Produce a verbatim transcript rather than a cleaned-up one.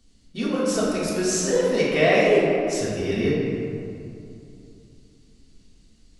You want something specific, eh? said the idiot.